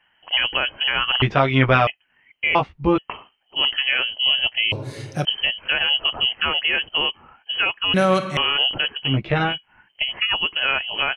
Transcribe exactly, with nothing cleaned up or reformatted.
Are you talking about off-book? No, McKenna.